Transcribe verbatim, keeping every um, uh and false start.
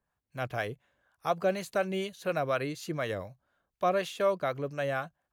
नाथाय आफगानिस्ताननि सोनाबारि सिमायाव पारस्य गाग्लोबनाया